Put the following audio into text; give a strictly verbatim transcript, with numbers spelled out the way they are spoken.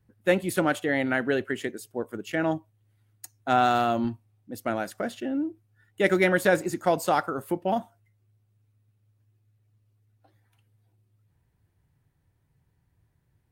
thank you so much, Darian, and I really appreciate the support for the channel. Um, missed my last question. Gecko Gamer says, is it called soccer or football?